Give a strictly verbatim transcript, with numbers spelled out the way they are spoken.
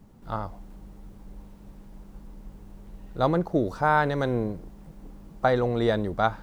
อ้าวแล้วมันขู่ฆ่าเนี่ยมันไปโรงเรียนอยู่ปะ